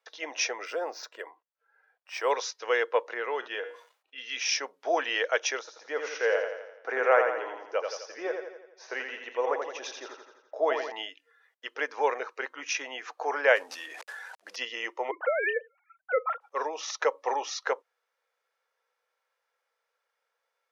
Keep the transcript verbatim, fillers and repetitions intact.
таким, чем женским, черствая по природе и еще более очерствевшая при раннем вдовстве среди дипломатических козней и придворных приключений в Курляндии, где ею помыкали, как русско-пруско